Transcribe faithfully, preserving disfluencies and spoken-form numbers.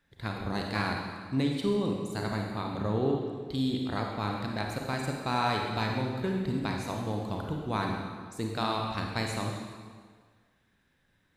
ทางรายการในช่วงสารบัญความรู้ที่รับฟังกันแบบสบายๆบ่ายโมงครึ่งถึงบ่ายสองโมงของทุกวันซึ่งก็ผ่านไปสอง